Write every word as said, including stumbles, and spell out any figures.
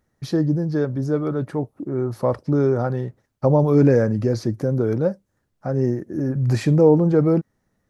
işe gidince bize böyle çok e, farklı, hani tamam öyle, yani gerçekten de öyle. Hani e, dışında olunca böyle